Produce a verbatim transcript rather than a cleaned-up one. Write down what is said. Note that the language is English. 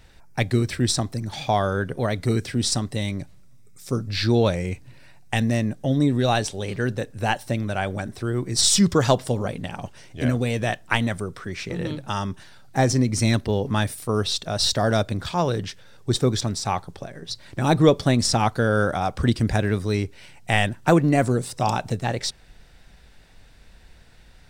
I go through something hard or I go through something for joy and then only realize later that that thing that I went through is super helpful right now yeah. in a way that I never appreciated. Mm-hmm. Um, as an example, my first uh, startup in college was focused on soccer players. Now, I grew up playing soccer uh, pretty competitively, and I would never have thought that that experience